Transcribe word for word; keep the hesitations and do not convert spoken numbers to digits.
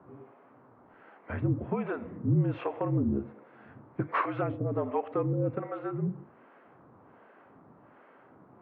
Aytdim, qo'y dedim, men soqolman dedi. Ko'z ochgan odam doktorni aytamiz dedim.